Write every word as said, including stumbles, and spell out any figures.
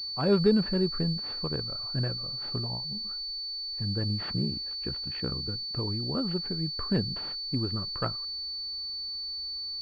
I have been a fairy prince forever and ever so long." And then he sneezed, just to show that though he was a fairy prince, he was not proud.